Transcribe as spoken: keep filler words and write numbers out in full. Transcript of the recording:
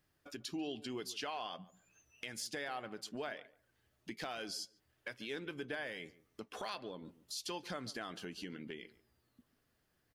the tool do its job and stay out of its way. Because at the end of the day, the problem still comes down to a human being.